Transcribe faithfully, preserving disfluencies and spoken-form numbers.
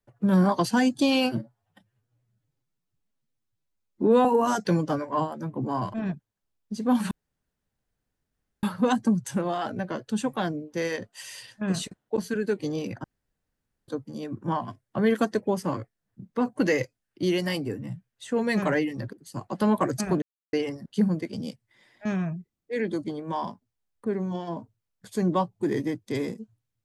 ななんか最近、うわうわって思ったのが、なんかまあ、うん、一番うわって思ったのは、なんか図書館で、でうん、出庫するときに、あ時に、まあ、アメリカってこうさ、バックで入れないんだよね。正面うん、から入れるんだけどさ、頭から突っ込んでうん、入れるの、基本的に。うん、出るときに、まあ、車、普通にバックで出て、